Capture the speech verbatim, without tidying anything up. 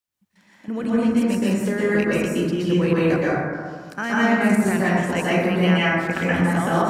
And what do you think makes third-wave A C T the way to go? I'm a systemic psychodynamic figure myself,